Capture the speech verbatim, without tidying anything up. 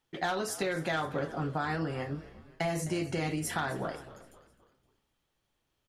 Alistair Galbraith on violin, as did Daddy's Highway.